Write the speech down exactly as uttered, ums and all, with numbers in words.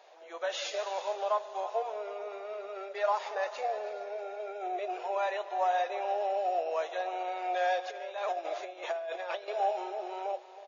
يبشرهم ربهم برحمة منه ورضوان وجنات لهم فيها نعيم